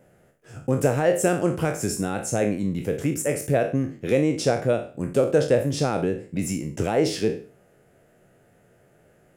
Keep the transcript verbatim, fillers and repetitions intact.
Unterhaltsam und praxisnah zeigen Ihnen die Vertriebsexperten René Tschakar und Doktor Steffen Schabel, wie Sie in drei Schritten